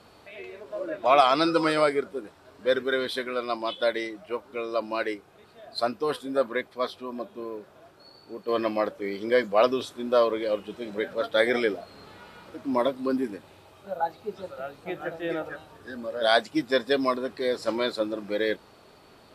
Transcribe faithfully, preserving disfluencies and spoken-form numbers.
ಭಾಳ ಆನಂದಮಯವಾಗಿರ್ತದೆ. ಬೇರೆ ಬೇರೆ ವಿಷಯಗಳನ್ನು ಮಾತಾಡಿ ಜೋಕ್ಗಳೆಲ್ಲ ಮಾಡಿ ಸಂತೋಷದಿಂದ ಬ್ರೇಕ್ಫಾಸ್ಟು ಮತ್ತು ಊಟವನ್ನು ಮಾಡ್ತೀವಿ. ಹೀಗಾಗಿ ಭಾಳ ದಿವಸದಿಂದ ಅವ್ರಿಗೆ ಅವ್ರ ಜೊತೆಗೆ ಬ್ರೇಕ್ಫಾಸ್ಟ್ ಆಗಿರಲಿಲ್ಲ, ಅದಕ್ಕೆ ಮಾಡೋಕ್ಕೆ ಬಂದಿದೆ. ರಾಜಕೀಯ ಚರ್ಚೆ ಮಾಡೋದಕ್ಕೆ ಸಮಯ ಸಂದರ್ಭ ಬೇರೆ